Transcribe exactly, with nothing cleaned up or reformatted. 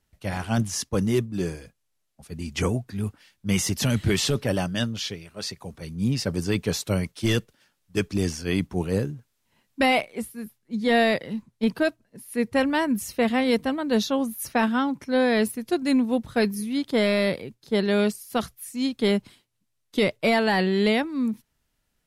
qu'elle rend disponible, euh, on fait des jokes, là, mais c'est-tu un peu ça qu'elle amène chez Ross et compagnie? Ça veut dire que c'est un kit de plaisir pour elle? Ben, il y a, écoute, c'est tellement différent, il y a tellement de choses différentes, là. C'est tous des nouveaux produits que, qu'elle a sortis, que, que elle, elle aime.